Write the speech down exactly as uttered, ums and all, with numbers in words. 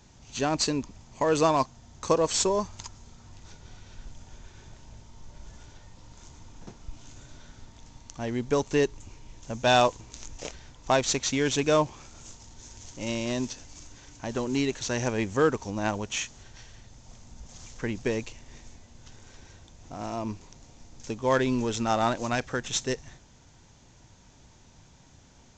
Johnson horizontal cut-off saw. I rebuilt it about five, six years ago, and I don't need it because I have a vertical now, which is pretty big. Um, the guarding was not on it when I purchased it.